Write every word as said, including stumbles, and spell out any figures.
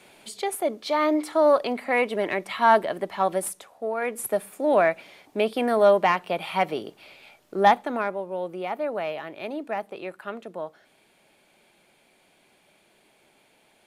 It's just a gentle encouragement or tug of the pelvis towards the floor, making the low back get heavy. Let the marble roll the other way on any breath that you're comfortable.